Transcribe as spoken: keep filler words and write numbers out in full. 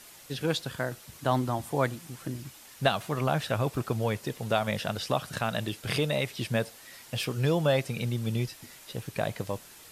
Het is rustiger dan, dan voor die oefening. Nou, voor de luisteraar hopelijk een mooie tip om daarmee eens aan de slag te gaan. En dus beginnen eventjes met een soort nulmeting in die minuut. Dus even kijken wat